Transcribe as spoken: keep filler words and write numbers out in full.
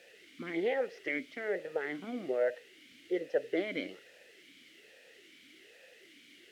My hamster turned my homework into bedding.